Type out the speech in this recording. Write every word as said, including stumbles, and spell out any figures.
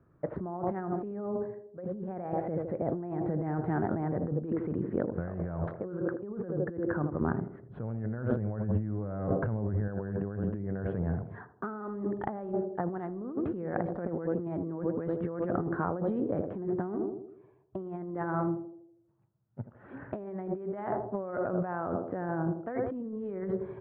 a small town feel, but he had access to Atlanta, downtown Atlanta, the big city feel. There you go. It was a, it was a good compromise. So when you're nursing, where did you uh, come over here? Where, where did you do your nursing at? Um, I, I, when I moved here, I started working at Northwest Georgia Oncology at Kennestone, and um, and I did that for about uh, thirteen years.